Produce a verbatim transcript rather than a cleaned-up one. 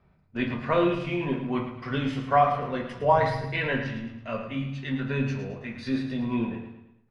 The proposed unit would produce approximately twice the energy of each individual existing unit.